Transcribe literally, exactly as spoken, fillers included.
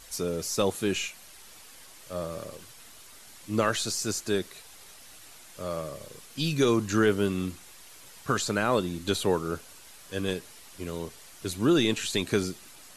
It's a selfish, uh, narcissistic, uh, ego-driven personality disorder, and it, you know, is really interesting because